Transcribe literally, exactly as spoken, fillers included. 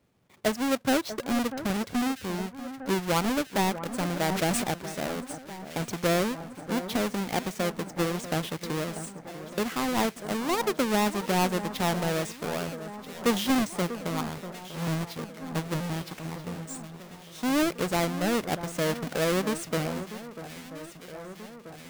As we approach the end of twenty twenty-three, we want to look back at some of our best episodes. And today, we've chosen an episode that's very special to us. It highlights a lot of the razzle-dazzle that y'all know us for. The je ne sais quoi magic of when magic happens. Here is our nerd episode from earlier this spring.